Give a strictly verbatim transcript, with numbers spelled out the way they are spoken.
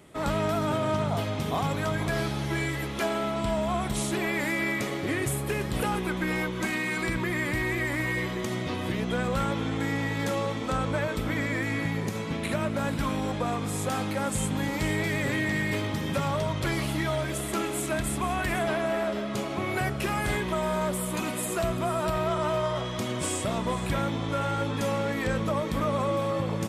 Zakasni, dao bih joj srce svoje, neka ima srce dva, samo kad na njoj je dobro.